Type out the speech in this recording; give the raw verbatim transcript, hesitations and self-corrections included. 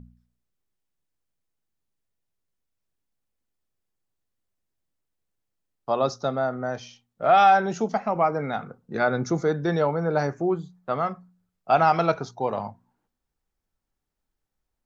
خلاص تمام ماشي، آه نشوف احنا وبعدين نعمل، يعني نشوف ايه الدنيا ومين اللي هيفوز. تمام، انا هعمل لك سكور اهو.